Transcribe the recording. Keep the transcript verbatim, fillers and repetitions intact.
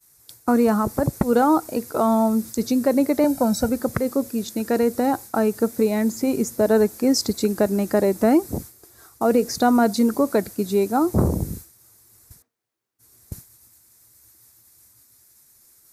और यहाँ पर पूरा एक स्टिचिंग करने के टाइम कौन सा भी कपड़े को खींचने का रहता है और एक फ्री हैंड से इस तरह रख के स्टिचिंग करने का रहता है और एक्स्ट्रा मार्जिन को कट कीजिएगा।